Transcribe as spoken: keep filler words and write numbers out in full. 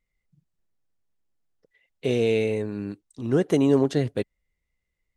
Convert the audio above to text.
Em, no he tenido muchas experiencias